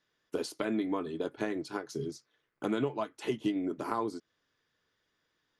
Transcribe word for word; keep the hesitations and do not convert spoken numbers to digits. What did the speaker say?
they're spending money, they're paying taxes, and they're not like taking the houses